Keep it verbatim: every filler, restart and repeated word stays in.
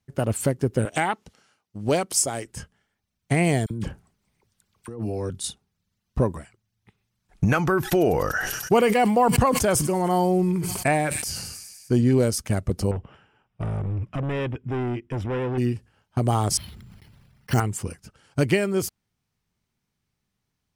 that affected their app, website, and rewards program. Number four. Well, they got more protests going on at the U S Capitol um, amid the Israeli-Hamas conflict. Again, this